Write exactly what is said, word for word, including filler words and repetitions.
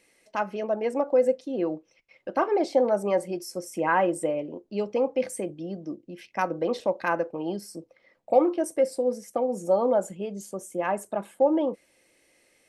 Tá vendo a mesma coisa que eu. Eu estava mexendo nas minhas redes sociais, Ellen, e eu tenho percebido e ficado bem chocada com isso, como que as pessoas estão usando as redes sociais para fomentar